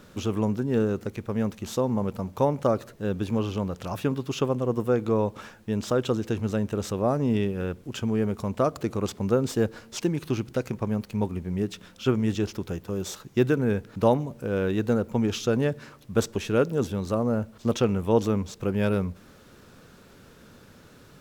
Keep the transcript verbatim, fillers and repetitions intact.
Że w Londynie takie pamiątki są, mamy tam kontakt, być może, że one trafią do Tuszowa Narodowego, więc cały czas jesteśmy zainteresowani, utrzymujemy kontakty, korespondencję z tymi, którzy takie pamiątki mogliby mieć, żeby mieć je tutaj. To jest jedyny dom, jedyne pomieszczenie bezpośrednio związane z naczelnym wodzem, z premierem.